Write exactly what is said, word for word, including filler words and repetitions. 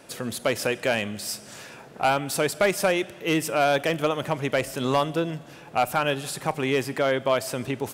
from Space Ape Games. Um, so Space Ape is a game development company based in London, uh, founded just a couple of years ago by some people